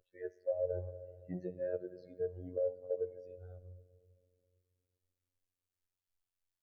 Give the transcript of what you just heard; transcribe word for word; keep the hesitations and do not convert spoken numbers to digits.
Ich weiß leider, hinterher wird es wieder niemand kommen gesehen haben.